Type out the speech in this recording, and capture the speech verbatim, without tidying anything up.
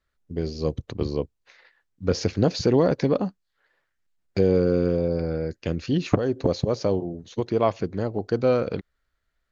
بالظبط بالظبط. بس في نفس الوقت بقى آه كان في شوية وسوسة وصوت يلعب في دماغه كده،